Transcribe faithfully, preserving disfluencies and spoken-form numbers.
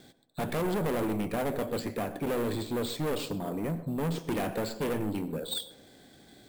A causa de la limitada capacitat i la legislació a Somàlia, molts pirates eren lliures.